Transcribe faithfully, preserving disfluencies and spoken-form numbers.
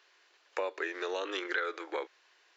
Папа и Милана играют в баб.